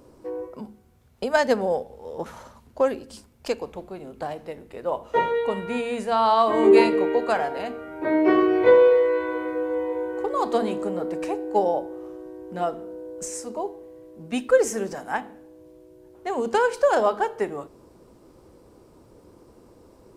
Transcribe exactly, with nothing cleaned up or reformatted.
今でもこれ結構得意に歌えてるけど、この D 座音源、ここからねこの音に行くのって結構なすごくびっくりするじゃない。でも歌う人は分かってるわけ。